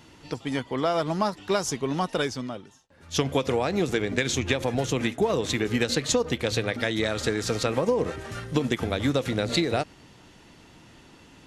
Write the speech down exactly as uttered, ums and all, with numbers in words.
Piñas coladas, lo más clásicos, los más tradicionales. Son cuatro años de vender sus ya famosos licuados y bebidas exóticas en la calle Arce de San Salvador, donde con ayuda financiera